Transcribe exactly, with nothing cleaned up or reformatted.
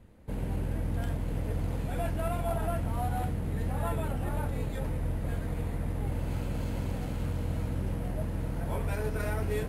Oğlum ben de dayan değil.